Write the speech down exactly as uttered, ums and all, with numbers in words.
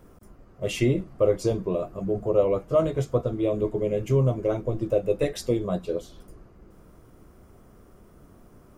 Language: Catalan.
Així, per exemple, amb un correu electrònic es pot enviar un document adjunt amb gran quantitat de text o imatges.